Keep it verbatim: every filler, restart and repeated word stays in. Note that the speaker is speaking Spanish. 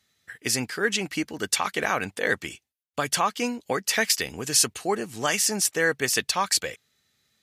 is encouraging people to talk it out in therapy by talking or texting with a supportive licensed therapist at Talkspace.